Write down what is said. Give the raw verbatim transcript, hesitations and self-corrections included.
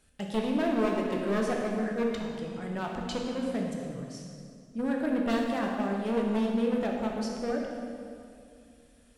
I give you my word that the girls I overheard talking are not particular friends of yours. You aren't going to back out, are you, and leave me without proper support?